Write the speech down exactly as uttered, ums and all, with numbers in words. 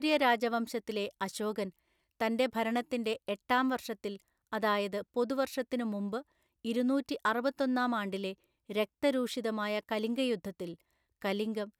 മൗര്യരാജവംശത്തിലെ അശോകൻ തന്റെ ഭരണത്തിന്റെ എട്ടാം വർഷത്തിൽ, അതായത് പൊതുവർഷത്തിനു മുമ്പ് ഇരുന്നൂറ്റിഅറുപത്തൊന്നാം ആണ്ടിലെ രക്തരൂഷിതമായ കലിംഗയുദ്ധത്തിൽ, കലിംഗം